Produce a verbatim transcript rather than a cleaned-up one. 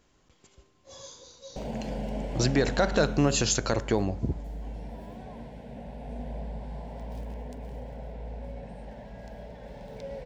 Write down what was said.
сбер, как ты относишься к артему?